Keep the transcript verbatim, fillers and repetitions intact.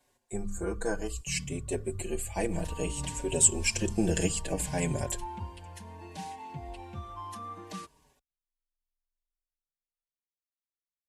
Im Völkerrecht steht der Begriff Heimatrecht für das umstrittene Recht auf Heimat.